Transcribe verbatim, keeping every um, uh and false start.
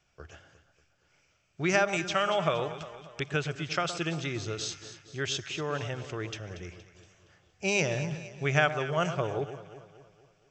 We have an eternal hope because if you trusted in Jesus, you're secure in him for eternity. And we have the one hope